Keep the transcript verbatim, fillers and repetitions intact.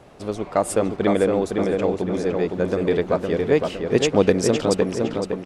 Ați văzut ca să în primele nouăsprezece autobuze vechi le dăm direct la fier vechi, deci modernizăm, transformăm, transformăm.